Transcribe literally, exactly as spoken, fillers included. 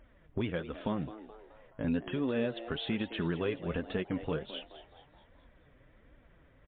We had the fun, and the two lads proceeded to relate what had taken place.